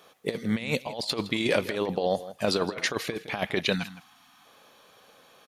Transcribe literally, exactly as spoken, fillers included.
It may also be available as a retrofit package in the